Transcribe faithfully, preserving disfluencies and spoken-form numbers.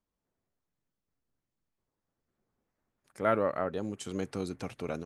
Claro, habría muchos métodos de tortura, ¿no?